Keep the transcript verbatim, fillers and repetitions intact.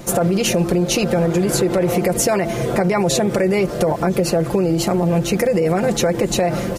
Stabilisce un principio nel giudizio di parificazione che abbiamo sempre detto, anche se alcuni diciamo non ci credevano, e cioè che c'è